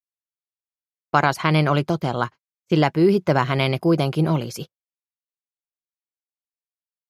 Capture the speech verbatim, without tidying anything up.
Paras hänen oli totella, sillä pyyhittävä hänen kuitenkin olisi.